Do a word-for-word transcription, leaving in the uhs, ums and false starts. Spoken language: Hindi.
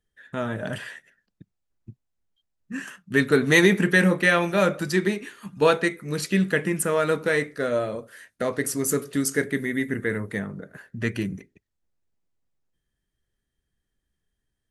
हाँ यार, बिल्कुल मैं भी प्रिपेयर होके आऊंगा, और तुझे भी बहुत एक मुश्किल कठिन सवालों का एक टॉपिक्स वो सब चूज करके मैं भी प्रिपेयर होके आऊंगा। देखेंगे।